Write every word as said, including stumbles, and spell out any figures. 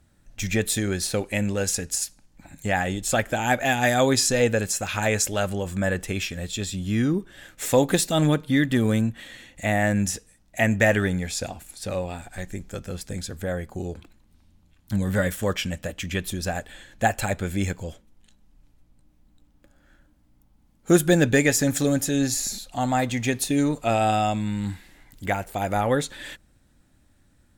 jiu-jitsu is so endless. It's, yeah, it's like the, I, I always say that it's the highest level of meditation. It's just you focused on what you're doing and and bettering yourself. So uh, I think that those things are very cool. And we're very fortunate that jiu-jitsu is that, that type of vehicle. Who's been the biggest influences on my jiu-jitsu? Um, got five hours.